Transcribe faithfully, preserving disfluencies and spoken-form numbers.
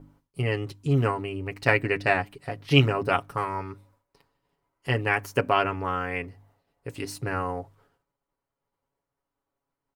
and email me, mctaggartattack at gmail dot com. And that's the bottom line. If you smell